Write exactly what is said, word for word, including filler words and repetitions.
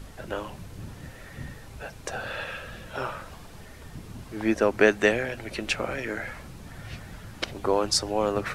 I know. But, uh, oh, maybe they'll bed there and we can try, or we'll go in some more and look for